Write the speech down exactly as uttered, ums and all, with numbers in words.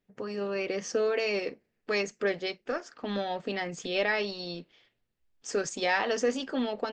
podido ver es sobre, pues, proyectos como financiera y social, o sea, así como cuando